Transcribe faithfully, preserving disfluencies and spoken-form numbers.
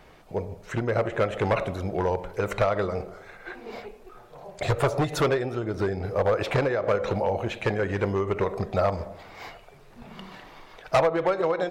Und viel mehr habe ich gar nicht gemacht in diesem Urlaub, elf Tage lang. Ich habe fast nichts von der Insel gesehen, aber ich kenne ja Baltrum auch, ich kenne ja jede Möwe dort mit Namen. Aber wir wollen ja heute